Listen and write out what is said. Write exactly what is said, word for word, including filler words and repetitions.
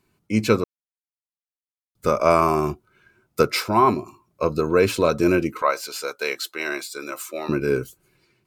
each of the the uh, the trauma of the racial identity crisis that they experienced in their formative